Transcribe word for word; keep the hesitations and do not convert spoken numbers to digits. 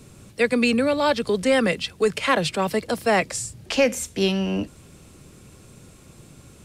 There can be neurological damage with catastrophic effects. Kids being